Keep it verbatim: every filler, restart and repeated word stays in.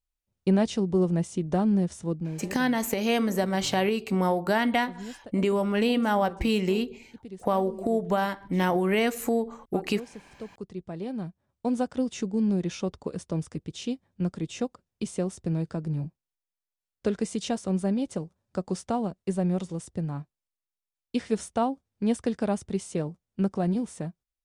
и начал было вносить данные в сводную. Tikana sehemu za mashariki mwa Uganda ndiwo mlima wa pili kwa ukubwa na urefu. Бросив в топку три полена, он закрыл чугунную решетку эстонской печи на крючок и сел спиной к огню. Только сейчас он заметил, как устала и замерзла спина. Ихви встал, несколько раз присел, наклонился,